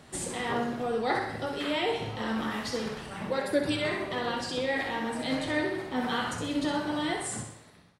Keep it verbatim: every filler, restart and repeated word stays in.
Um, or the work of E A. Um, I actually worked for Peter uh, last year um, as an intern um, at the Evangelical Alliance.